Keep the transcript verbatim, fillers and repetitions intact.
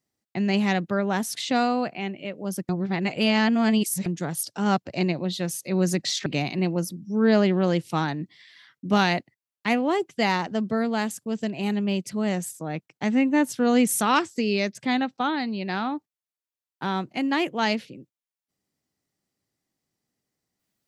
and they had a burlesque show, and it was a event. And when he's dressed up, and it was just, it was extravagant, and it was really, really fun. But I like that, the burlesque with an anime twist. Like, I think that's really saucy. It's kind of fun, you know? Um, and nightlife.